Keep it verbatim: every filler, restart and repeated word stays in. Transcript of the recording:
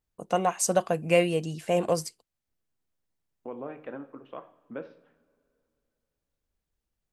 واطلع صدقة جارية ليه، فاهم قصدي؟ والله كلامك كله صح، بس